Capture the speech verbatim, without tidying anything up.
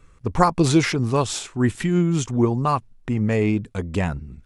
The proposition thus refused will not be made again.